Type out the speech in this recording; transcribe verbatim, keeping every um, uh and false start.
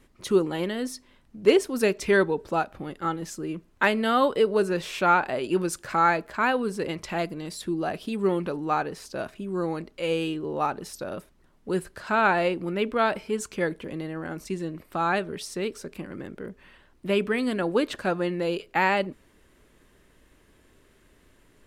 to Elena's, this was a terrible plot point, honestly. I know it was a shot at, it was Kai. Kai was the antagonist who, like, he ruined a lot of stuff. He ruined a lot of stuff. With Kai, when they brought his character in and around season five or six, I can't remember, they bring in a witch coven, they add